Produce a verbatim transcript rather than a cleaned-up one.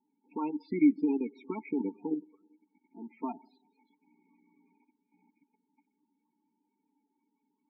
plant seeds in an expression of hope and trust.